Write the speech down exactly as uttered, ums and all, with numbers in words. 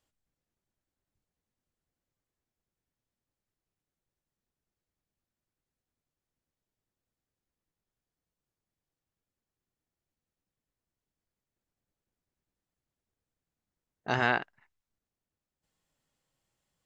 อ่ะฮะ